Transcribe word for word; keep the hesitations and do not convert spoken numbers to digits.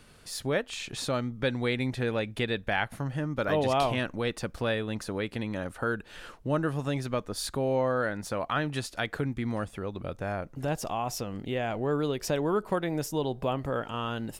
Switch, so I've been waiting to like get it back from him, but I oh, just wow. can't wait to play Link's Awakening, and I've heard wonderful things about the score, and so I'm just I couldn't be more thrilled about that. That's awesome. Yeah, we're really excited. We're recording this little bumper on